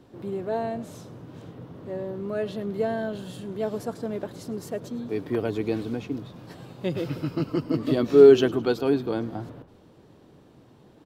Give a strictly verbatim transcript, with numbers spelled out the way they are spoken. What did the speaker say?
Bill Evans. Euh, moi, j'aime bien, j'aime bien ressortir mes partitions de Satie. Et puis Rage Against the Machine aussi. Et puis un peu Jaco Pastorius quand même. Hein.